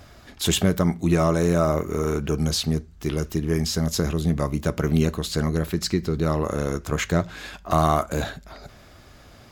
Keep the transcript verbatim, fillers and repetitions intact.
což jsme tam udělali a dodnes mě tyhle ty dvě inscenace hrozně baví. Ta první jako scenograficky to dělal Troška a